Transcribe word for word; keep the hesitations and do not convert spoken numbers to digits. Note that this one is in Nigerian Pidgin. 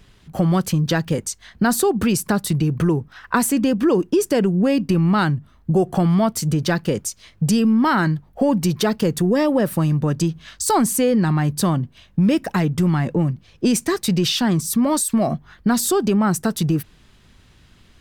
comot im jacket. Na so breeze start to dey blow. As e dey blow, instead wey the man go comot the jacket, the man hold the jacket well well for him body. Sun say, na my turn, make I do my own. E start to dey shine small small. Na so the man start to dey